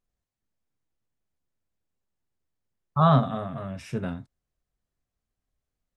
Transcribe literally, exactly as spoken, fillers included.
嗯嗯嗯，是的。